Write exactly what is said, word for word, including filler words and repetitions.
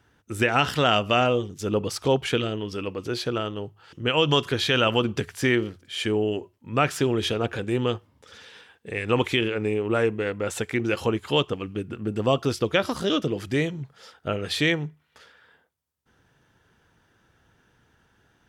זה אחלה, אבל זה לא בסקופ שלנו, זה לא בזה שלנו. מאוד מאוד קשה לעבוד עם תקציב שהוא מקסימום לשנה קדימה. אני לא מכיר, אני אולי בעסקים זה יכול לקרות, אבל בדבר כזה שלוקח אחריות על עובדים, על אנשים.